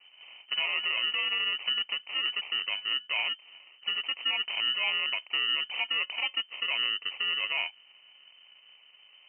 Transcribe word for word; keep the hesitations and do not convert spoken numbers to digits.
그래서 랜덤으로 덤비터치 됐습니다. 일단 이제 채팅한 당장을 맡고 있는 타드 파라티츠라는 그 소유자가